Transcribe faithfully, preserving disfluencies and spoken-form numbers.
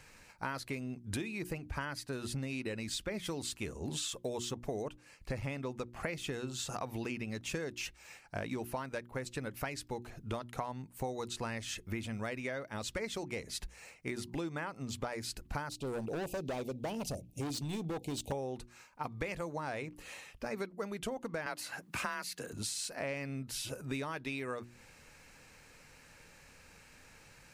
asking, do you think pastors need any special skills or support to handle the pressures of leading a church? Uh, you'll find that question at facebook.com forward slash Vision Radio. Our special guest is Blue Mountains-based pastor and author David Barter. His new book is called A Better Way. David, when we talk about pastors and the idea of